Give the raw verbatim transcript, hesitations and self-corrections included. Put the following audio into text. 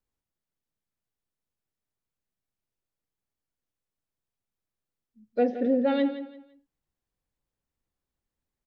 Pues precisamente,